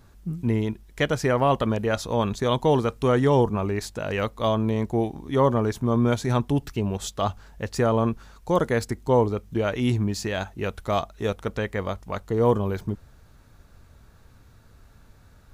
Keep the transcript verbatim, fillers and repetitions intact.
mm. niin ketä siellä valtamediassa on? Siellä on koulutettuja journalisteja, joka on niin kuin, journalismi on myös ihan tutkimusta, että siellä on korkeasti koulutettuja ihmisiä, jotka, jotka tekevät vaikka journalismi